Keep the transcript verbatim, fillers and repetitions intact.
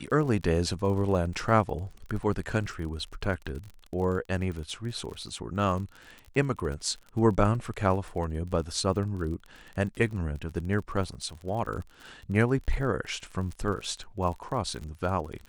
the early days of overland travel, before the country was protected, or any of its resources were known, immigrants who were bound for California by the southern route and ignorant of the near presence of water, nearly perished from thirst while crossing the valley.